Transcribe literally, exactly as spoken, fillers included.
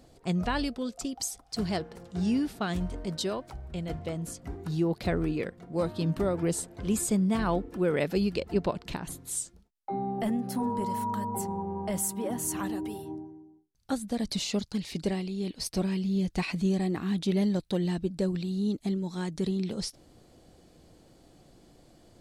and valuable tips to help you find a job and advance your career. Work in Progress. Listen now wherever you get your podcasts. أنتم برفقة إس بي إس عربي. أصدرت الشرطة الفيدرالية الأسترالية تحذيراً عاجلاً للطلاب الدوليين المغادرين لأستراليا